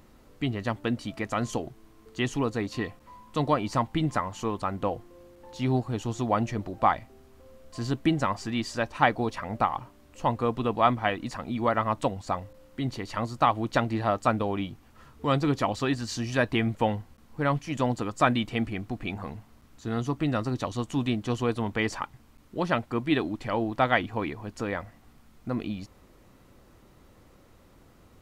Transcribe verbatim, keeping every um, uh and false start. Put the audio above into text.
并且将本体给斩首，结束了这一切。纵观以上兵长所有战斗，几乎可以说是完全不败。只是兵长实力实在太过强大了，创哥不得不安排一场意外让他重伤，并且强制大幅降低他的战斗力，不然这个角色一直持续在巅峰，会让剧中整个战力天平不平衡。只能说兵长这个角色注定就是会这么悲惨。我想隔壁的五条悟大概以后也会这样。那么以